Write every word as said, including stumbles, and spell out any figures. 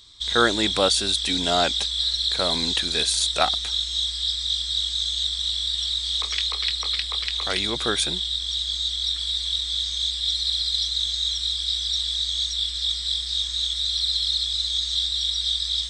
Currently, buses do not come to this stop. Are you a person?